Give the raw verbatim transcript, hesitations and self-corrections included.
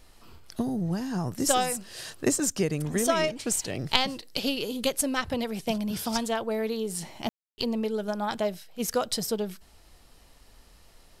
Oh, wow. This so, is this is getting really so, interesting. And he, he gets a map and everything, and he finds out where it is. And in the middle of the night, they've he's got to sort of